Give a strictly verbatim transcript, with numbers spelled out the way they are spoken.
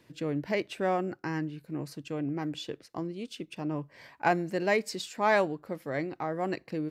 Join Patreon, and you can also join memberships on the YouTube channel. And the latest trial we're covering, ironically,